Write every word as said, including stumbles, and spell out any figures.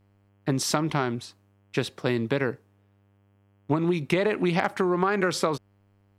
and sometimes just plain bitter. When we get it, we have to remind ourselves